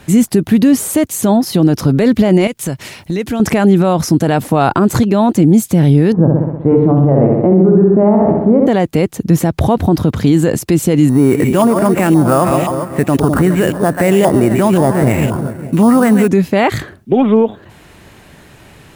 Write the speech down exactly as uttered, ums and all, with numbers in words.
Il existe plus de sept cents sur notre belle planète. Les plantes carnivores sont à la fois intrigantes et mystérieuses. J'ai échangé avec Enzo Defer, qui est à la tête de sa propre entreprise spécialisée dans les plantes carnivores. Cette entreprise s'appelle Les Dents de la Terre. Bonjour Enzo Defer. Bonjour.